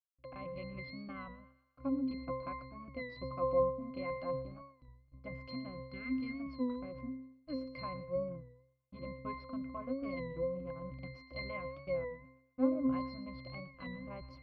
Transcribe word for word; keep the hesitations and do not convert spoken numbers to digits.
eigentlichen Namen kommen die Verpackungen der Zuckerbomben gern daher. Dass Kinder da gerne zugreifen, ist kein Wunder. Die Impulskontrolle will in jungen Jahren erst erlernt werden. Warum also nicht ein Anreiz